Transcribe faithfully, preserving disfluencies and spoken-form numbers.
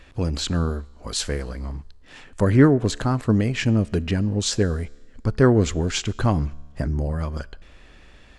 Flint's nerve was failing him, for here was confirmation of the general's theory, but there was worse to come, and more of it.